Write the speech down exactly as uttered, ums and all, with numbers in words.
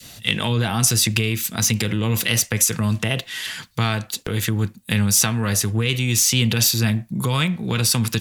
in all the answers you gave, I think a lot of aspects around that. But if you would, you know, summarize it, where do you see industrial design going? What are some of the